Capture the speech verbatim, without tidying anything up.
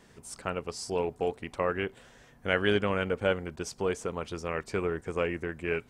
it's kind of a slow, bulky target, and I really don't end up having to displace that much as an artillery because I either get